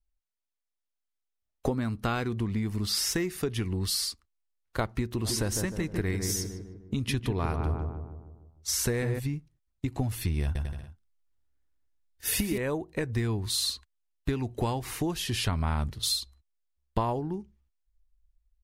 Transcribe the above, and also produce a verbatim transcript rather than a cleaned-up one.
Comentário do livro Ceifa de Luz, capítulo sessenta e três, intitulado Serve e Confia. Fiel é Deus, pelo qual fostes chamados. Paulo,